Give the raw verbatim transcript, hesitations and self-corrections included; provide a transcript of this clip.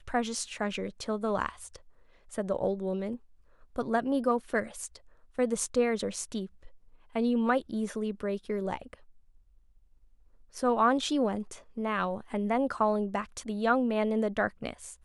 precious treasure till the last," said the old woman. "But let me go first, for the stairs are steep, and you might easily break your leg." So on she went, now and then calling back to the young man in the darkness,